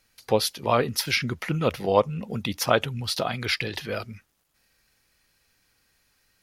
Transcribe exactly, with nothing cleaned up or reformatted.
Post war inzwischen geplündert worden und die Zeitung musste eingestellt werden.